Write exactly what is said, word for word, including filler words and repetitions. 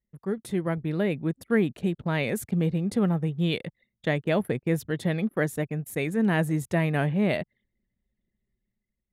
Group two Rugby League with three key players committing to another year. Jake Elphick is returning for a second season, as is Dane O'Hare.